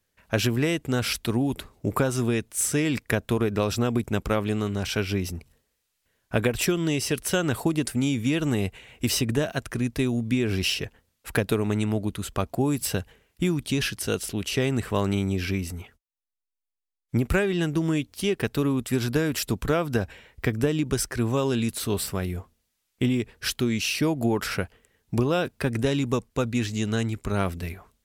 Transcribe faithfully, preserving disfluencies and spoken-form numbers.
оживляет наш труд, указывает цель, к которой должна быть направлена наша жизнь. Огорченные сердца находят в ней верное и всегда открытое убежище, в котором они могут успокоиться и утешиться от случайных волнений жизни. Неправильно думают те, которые утверждают, что правда когда-либо скрывала лицо свое, или, что еще горше, была когда-либо побеждена неправдою.